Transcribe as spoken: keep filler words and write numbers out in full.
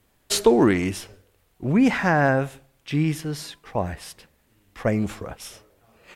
stories, we have Jesus Christ praying for us.